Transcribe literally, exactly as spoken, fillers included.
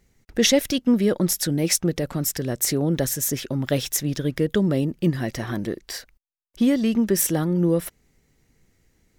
Beschäftigen wir uns zunächst mit der Konstellation, dass es sich um rechtswidrige Domain-Inhalte handelt. Hier liegen bislang nur